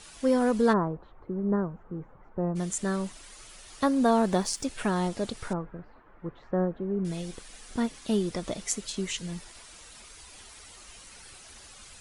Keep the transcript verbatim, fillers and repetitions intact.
We are obliged to renounce these experiments now, and are thus deprived of the progress which surgery made by aid of the executioner.